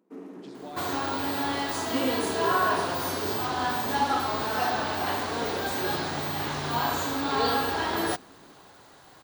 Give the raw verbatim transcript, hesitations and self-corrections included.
Which is why